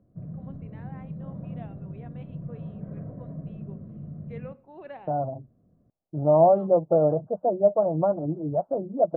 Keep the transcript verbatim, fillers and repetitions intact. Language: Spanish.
Como si nada, ay no, mira, me voy a México y vuelvo contigo. ¡Qué locura! Claro. No, y No, lo peor es que seguía con el mano, y ella seguía,